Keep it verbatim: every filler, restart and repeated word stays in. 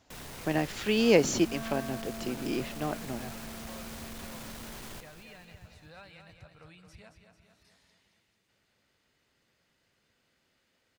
When I'm free, I sit in front of the T V. If not, no.